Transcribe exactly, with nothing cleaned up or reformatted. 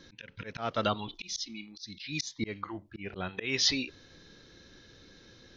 interpretata da moltissimi musicisti e gruppi irlandesi.